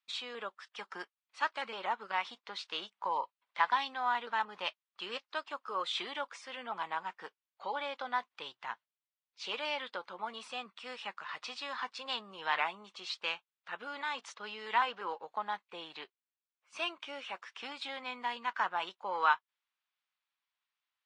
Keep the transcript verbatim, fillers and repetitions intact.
収録曲サタデーラブがヒットして以降、互いのアルバムでデュエット曲を収録するのが長く恒例となっていた。シェレールと共にせんきゅうひゃくはちじゅうはちねんには来日してタブーナイツというライブを行っている。せんきゅうひゃくきゅうじゅうねんだいなかば以降は